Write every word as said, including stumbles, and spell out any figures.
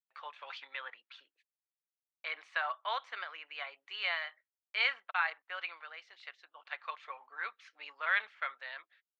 cultural humility piece. And so ultimately the idea is by building relationships with multicultural groups, we learn from them,